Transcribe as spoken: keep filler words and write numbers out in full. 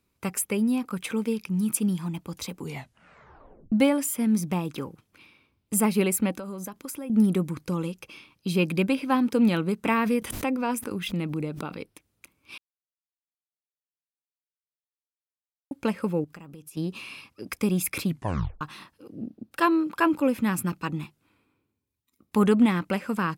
tak stejně jako člověk nic jinýho nepotřebuje. Byl jsem s Béďou. Zažili jsme toho za poslední dobu tolik, že kdybych vám to měl vyprávět, tak vás to už nebude bavit. Plechovou krabicí, který skřípá kam, kamkoliv nás napadne. Podobná plechová